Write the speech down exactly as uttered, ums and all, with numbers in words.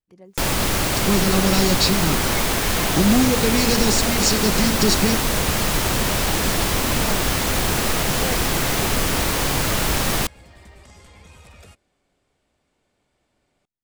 Después de la muralla china, un muro que mide dos mil setecientos pies.